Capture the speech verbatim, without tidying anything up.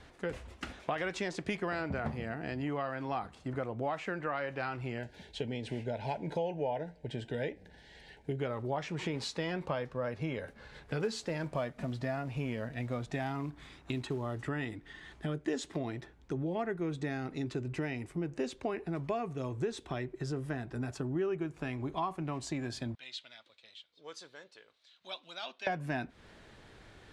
Good. Well, I got a chance to peek around down here, and you are in luck. You've got a washer and dryer down here, so it means we've got hot and cold water, which is great. We've got a washing machine standpipe right here. Now this standpipe comes down here and goes down into our drain. Now at this point, the water goes down into the drain. From at this point and above, though, this pipe is a vent, and that's a really good thing. We often don't see this in basement applications. What's a vent do? Well, without that vent,